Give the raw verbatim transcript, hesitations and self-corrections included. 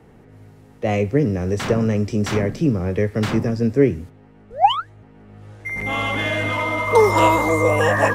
I've written on this Dell nineteen C R T monitor from two thousand three.